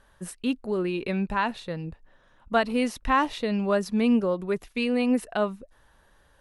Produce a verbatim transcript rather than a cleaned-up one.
was equally impassioned, but his passion was mingled with feelings of